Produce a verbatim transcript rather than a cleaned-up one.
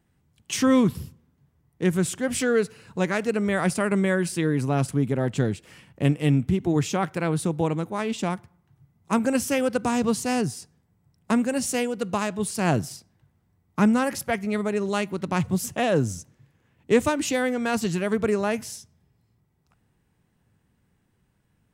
Truth. If a scripture is, like I did a mar- I started a marriage series last week at our church, and, and people were shocked that I was so bold. I'm like, why are you shocked? I'm going to say what the Bible says. I'm going to say what the Bible says. I'm not expecting everybody to like what the Bible says. If I'm sharing a message that everybody likes,